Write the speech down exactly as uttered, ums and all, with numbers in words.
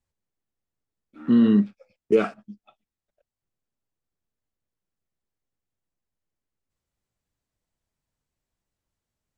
Hm. Ja.